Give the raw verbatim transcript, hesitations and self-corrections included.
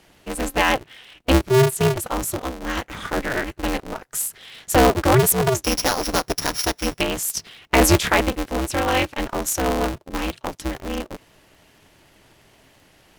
is, is that influencing is also a lot harder than it looks. So go into some of those details about the tough stuff you faced as you tried to influence your life, and also why it ultimately